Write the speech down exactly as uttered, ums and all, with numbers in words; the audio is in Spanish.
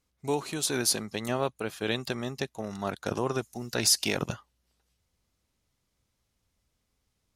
Boggio se desempeñaba preferentemente como marcador de punta izquierda.